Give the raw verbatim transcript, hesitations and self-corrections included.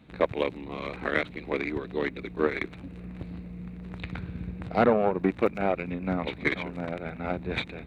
A couple of them uh, are asking whether you are going to the grave. I don't want to be putting out any announcements okay, on sure. that, and I just, uh,